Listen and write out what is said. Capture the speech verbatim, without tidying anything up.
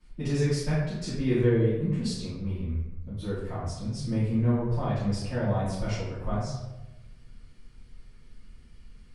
"It is expected to be a very interesting meeting," observed Constance, making no reply to Miss Caroline's special request.